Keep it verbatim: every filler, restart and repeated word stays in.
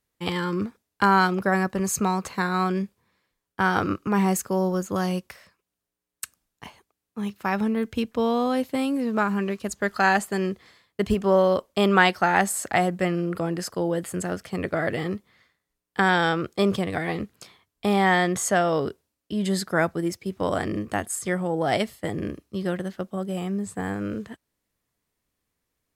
am. Um, growing up in a small town, um, my high school was like like five hundred people, I think. There's about one hundred kids per class, and the people in my class I had been going to school with since I was kindergarten, um, in kindergarten. And so you just grow up with these people, and that's your whole life, and you go to the football games, and